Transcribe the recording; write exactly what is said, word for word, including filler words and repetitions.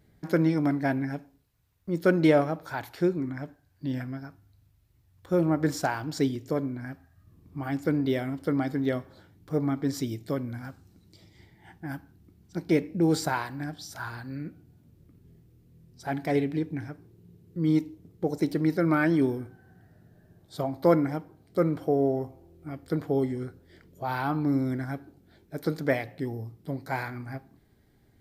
ต้นนี้ก็เหมือนกันนะครับมีต้นเดียวครับขาดครึ่งนะครับนี่เห็นไหมครับเพิ่มมาเป็นสามสี่ต้นนะครับไม้ต้นเดียวต้นไม้ต้นเดียวเพิ่มมาเป็นสี่ต้นนะครับนะครับสังเกตดูสารนะครับสารสารไกลริบๆนะครับมีปกติจะมีต้นไม้อยู่สองต้นนะครับต้นโพนะครับต้นโพอยู่ขวามือนะครับและต้นตะแบกอยู่ตรงกลางนะครับ